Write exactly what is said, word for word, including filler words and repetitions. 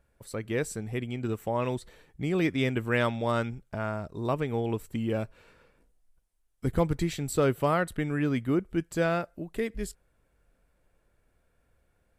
I guess, and heading into the finals. Nearly at the end of round one. Uh, loving all of the uh, the competition so far. It's been really good, but uh, we'll keep this